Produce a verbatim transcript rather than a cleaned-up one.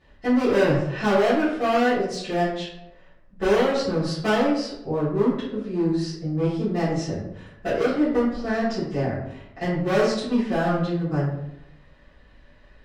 And the earth, however far it stretch, bears no spice or root of use in making medicine, but it had been planted there, and was to be found in one.